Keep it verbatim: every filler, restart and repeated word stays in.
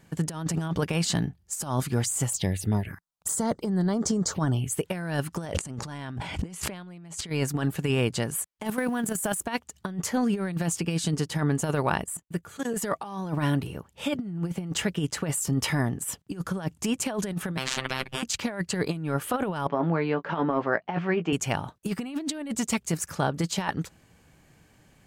with the daunting obligation, solve your sister's murder. Set in the nineteen twenties, the era of glitz and glam, this family mystery is one for the ages. Everyone's a suspect until your investigation determines otherwise. The clues are all around you, hidden within tricky twists and turns. You'll collect detailed information about each character in your photo album where you'll comb over every detail. You can even join a detectives club to chat and